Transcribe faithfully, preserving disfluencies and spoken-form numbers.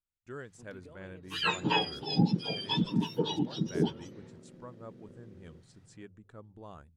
Durance had his vanity like others, and it was vanity which had sprung up within him since he had become blind.